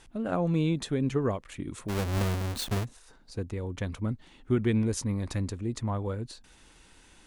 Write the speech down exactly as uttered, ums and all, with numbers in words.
"Allow me to interrupt you for one moment, Smith," said the old gentleman, who had been listening attentively to my words.